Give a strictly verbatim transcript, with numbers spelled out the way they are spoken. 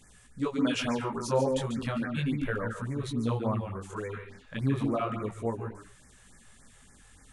Gilgamesh, however, resolved to encounter any peril, for he was no longer afraid, and he was allowed to go forward.